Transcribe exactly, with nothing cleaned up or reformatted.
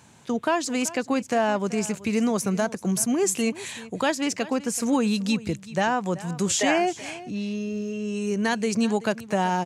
У каждого есть какой-то, вот если в переносном, да, таком смысле, у каждого есть какой-то свой Египет, да, вот в душе, и надо из него как-то